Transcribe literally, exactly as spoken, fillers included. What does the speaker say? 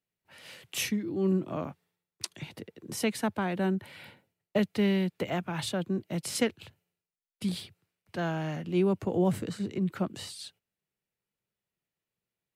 tyven og sexarbejderen, at øh, det er bare sådan, at selv de, der lever på overførselsindkomst,